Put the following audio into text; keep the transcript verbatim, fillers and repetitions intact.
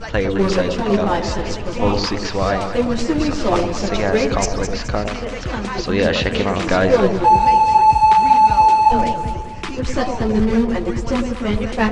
Player resized becomes oh six Y. So yeah, it's complex card. So yeah, check him out, guys. We've set some new and extensive manufacturing.